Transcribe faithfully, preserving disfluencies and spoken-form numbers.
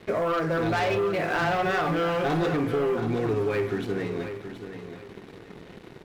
or they're made, I don't know. I'm looking forward more to the wafers than anything.